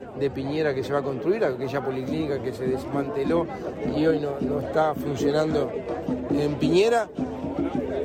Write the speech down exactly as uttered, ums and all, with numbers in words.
de Piñera que se va a construir, aquella policlínica que se desmanteló y hoy no, no está funcionando en Piñera.